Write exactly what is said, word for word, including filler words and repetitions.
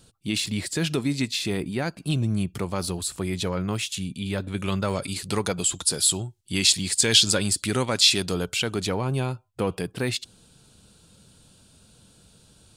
Jeśli chcesz dowiedzieć się, jak inni prowadzą swoje działalności i jak wyglądała ich droga do sukcesu, jeśli chcesz zainspirować się do lepszego działania, to te treści